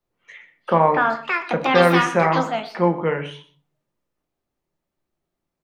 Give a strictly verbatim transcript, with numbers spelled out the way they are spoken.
called Capitalism Cougars.